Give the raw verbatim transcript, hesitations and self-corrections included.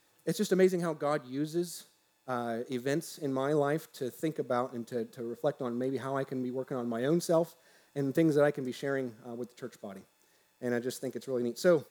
It's just amazing how God uses uh, events in my life to think about and to, to reflect on maybe how I can be working on my own self and things that I can be sharing uh, with the church body. And I just think it's really neat. So